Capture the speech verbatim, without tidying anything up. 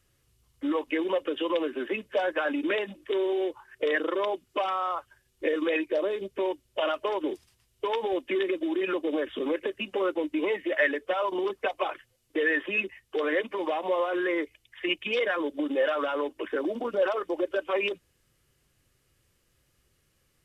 lo que una persona necesita, alimento, eh, ropa, el medicamento, para todo. Todo tiene que cubrirlo con eso. En este tipo de contingencia, el Estado no es capaz de decir, por ejemplo, vamos a darle siquiera a los vulnerables, a los según vulnerables, porque este país